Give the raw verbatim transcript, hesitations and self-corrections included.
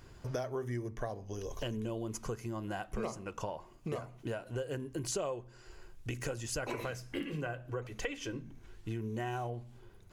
that review would probably look like. And no one's clicking on that person no. to call. No. Yeah. yeah. The, and, and so because you sacrifice that reputation, you now